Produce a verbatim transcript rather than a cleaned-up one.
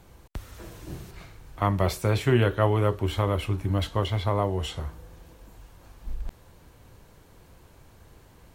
Em vesteixo i acabo de posar les últimes coses a la bossa.